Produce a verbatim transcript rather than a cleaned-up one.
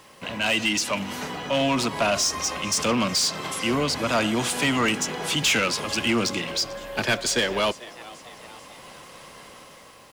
And I Ds from all the past installments of Heroes, what are your favorite features of the Heroes games? I'd have to say, well,